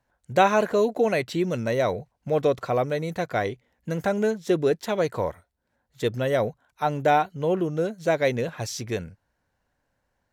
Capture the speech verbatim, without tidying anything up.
दाहारखौ गनायथि मोन्नायाव मदद खालामनायनि थाखाय नोंथांनो जोबोद साबायखर। जोबनायाव आं दा न' लुनो जागायनो हासिगोन।